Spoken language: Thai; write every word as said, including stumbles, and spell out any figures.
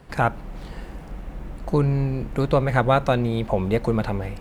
ครับ คุณรู้ตัวไหมครับว่าตอนนี้ผมเรียกคุณมาทำไม?